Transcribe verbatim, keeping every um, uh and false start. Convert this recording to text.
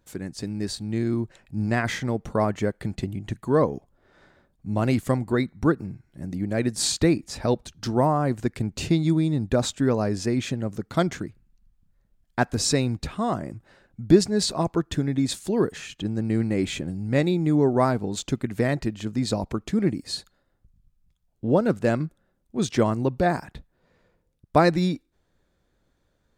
Confidence in this new national project continued to grow. Money from Great Britain and the United States helped drive the continuing industrialization of the country. At the same time, business opportunities flourished in the new nation, and many new arrivals took advantage of these opportunities. One of them was John Labatt. By the